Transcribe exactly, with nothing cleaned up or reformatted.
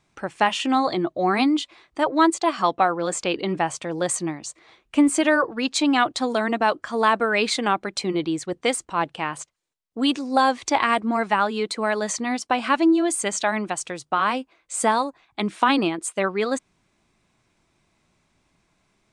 professional in orange that wants to help our real estate investor listeners. Consider reaching out to learn about collaboration opportunities with this podcast. We'd love to add more value to our listeners by having you assist our investors buy, sell, and finance their real estate.